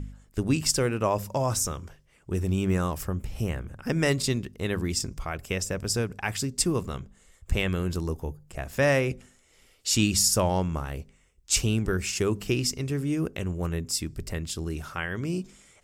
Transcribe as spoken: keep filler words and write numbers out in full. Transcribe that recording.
The week started off awesome with an email from Pam. I mentioned in a recent podcast episode, actually two of them. Pam owns a local cafe. She saw my chamber showcase interview and wanted to potentially hire me.